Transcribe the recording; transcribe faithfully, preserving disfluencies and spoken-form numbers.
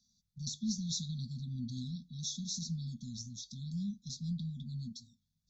Després de la Segona Guerra Mundial, les forces militars d'Austràlia es van reorganitzar.